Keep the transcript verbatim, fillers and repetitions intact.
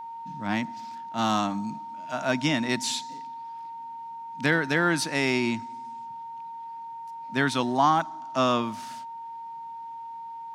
right? Um, again, it's there. There is a there's a lot of